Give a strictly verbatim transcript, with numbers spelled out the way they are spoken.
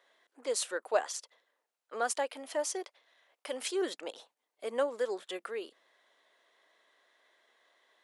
This request, must I confess it, confused me in no little degree.